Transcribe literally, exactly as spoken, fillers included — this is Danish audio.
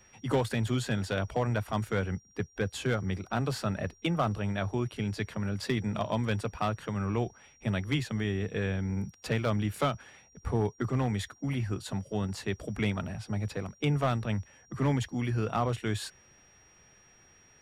I gårsdagens udsendelse af rapporten, der fremførte debattør Mikkel Andersen, at indvandringen er hovedkilden til kriminaliteten, og omvendt så pegede kriminolog Henrik Vig, som vi øh, talte om lige før, på økonomisk ulighed som roden til problemerne. Så man kan tale om indvandring, økonomisk ulighed, arbejdsløshed,